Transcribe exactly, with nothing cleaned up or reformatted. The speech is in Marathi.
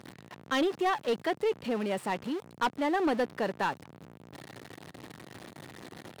आणि त्या एकत्रित ठेवण्यासाठी आपल्याला मदत करतात.